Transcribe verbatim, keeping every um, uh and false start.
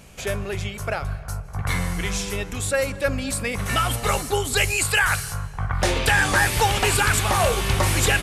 Všem leží prach, když je dusej temný sny, mám z probuzení strach. Telefony zařvou, že